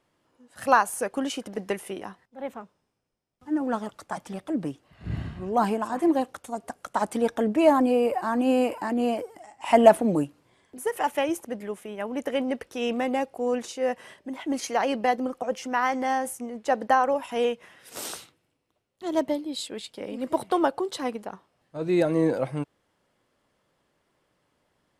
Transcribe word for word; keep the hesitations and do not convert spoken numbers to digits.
خلاص كلشي تبدل فيا. ظريفه انا ولا غير قطعت لي قلبي والله العظيم، غير قطعت لي قلبي. راني راني راني حله فمي. بزاف عفايس تبدلوا فيا، وليت غير نبكي، ما ناكلش، ما نحملش العباد، ما نقعدش مع ناس، نجبد روحي، على باليش واش كاين. بورتو ما كنتش هكذا. هذه يعني راح